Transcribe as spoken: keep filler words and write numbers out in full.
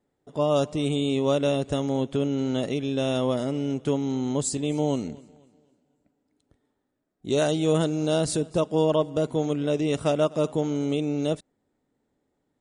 قاته ولا تموتن إلا وأنتم مسلمون. يا أيها الناس اتقوا ربكم الذي خلقكم من نفس